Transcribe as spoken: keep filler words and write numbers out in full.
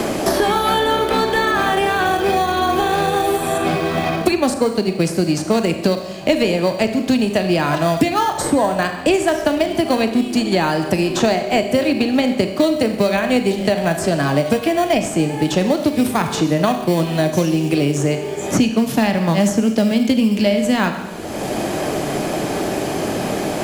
Ascolto di questo disco ho detto è vero, è tutto in italiano, però suona esattamente come tutti gli altri, cioè è terribilmente contemporaneo ed internazionale, perché non è semplice, è molto più facile, no? con, con l'inglese. Sì, confermo, è assolutamente l'inglese ha